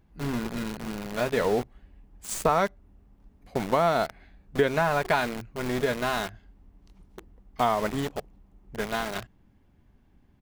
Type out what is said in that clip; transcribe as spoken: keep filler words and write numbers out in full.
อืมอืมอืมแล้วเดี๋ยวสักผมว่าเดือนหน้าละกันวันนี้เดือนหน้าอ่าวันที่ยี่สิบหกเดือนหน้านะ